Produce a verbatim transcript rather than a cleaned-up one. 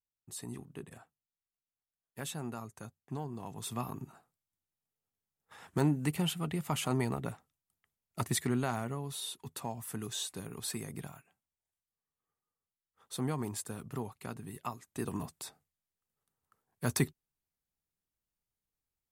sen gjorde det. Jag kände alltid att någon av oss vann. Men det kanske var det farsan menade. Att vi skulle lära oss att ta förluster och segrar. Som jag minns det bråkade vi alltid om något. Jag tyckte